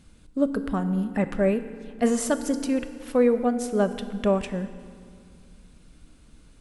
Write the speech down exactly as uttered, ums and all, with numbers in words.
Look upon me, I pray, as a substitute for your once loved daughter.